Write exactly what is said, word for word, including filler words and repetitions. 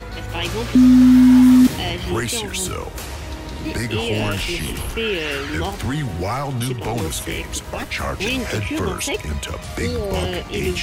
Par exemple, euh, j'ai yourself. Bighorn Shield and three wild new bonus games are charging headfirst into Big Buck H